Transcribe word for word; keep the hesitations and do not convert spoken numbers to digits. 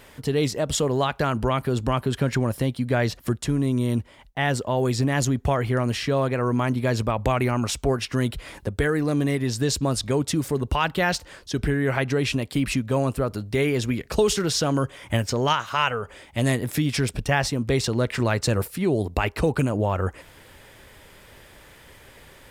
Today's episode of Locked On Broncos, Broncos Country, I want to thank you guys for tuning in as always. And as we part here on the show, I got to remind you guys about Body Armor Sports Drink. The Berry Lemonade is this month's go-to for the podcast. Superior hydration that keeps you going throughout the day as we get closer to summer and it's a lot hotter. And then it features potassium-based electrolytes that are fueled by coconut water.